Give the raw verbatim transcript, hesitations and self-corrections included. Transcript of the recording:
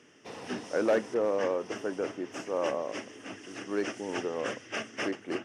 I like the the fact that it's uh, it's breaking uh, quickly.